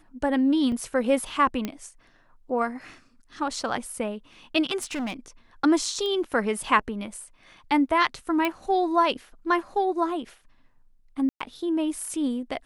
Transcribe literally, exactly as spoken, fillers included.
but a means for his happiness, or, how shall I say, an instrument, a machine for his happiness, and that for my whole life, my whole life, and that he may see that